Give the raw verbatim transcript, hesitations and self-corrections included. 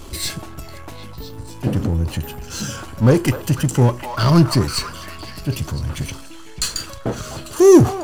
thirty-four inches. Make it thirty-four ounces. thirty-four inches. Whew.